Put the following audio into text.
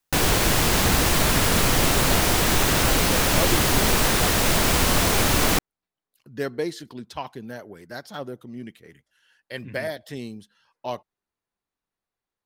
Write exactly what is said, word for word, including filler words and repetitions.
They're basically talking that way. That's how they're communicating. And mm-hmm. bad teams are